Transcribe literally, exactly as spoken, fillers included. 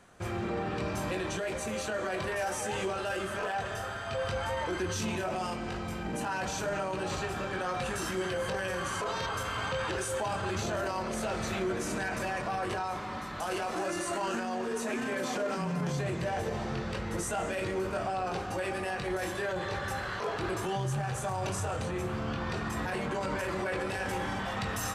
In the Drake t-shirt right there, I see you, I love you for that. With the cheetah um, tied shirt on and shit, looking all cute, you and your friends. With a sparkly shirt on, what's up G, with a snapback, all y'all, all y'all boys is going on, with a take care shirt on, appreciate that. What's up baby, with the uh, waving at me right there. With the Bulls hats on, what's up G? How you doing baby, waving at me?